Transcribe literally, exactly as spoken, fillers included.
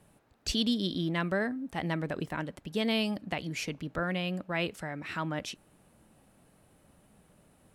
T D E E number, that number that we found at the beginning, that you should be burning, right, from how much